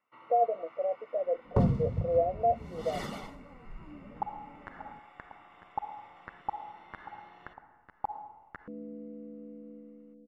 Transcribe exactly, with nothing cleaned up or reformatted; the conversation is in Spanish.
Democrática del Congo, Ruanda y Uganda.